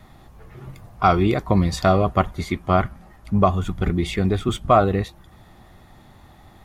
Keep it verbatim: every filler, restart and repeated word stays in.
Había comenzado a participar bajo supervisión de sus padres.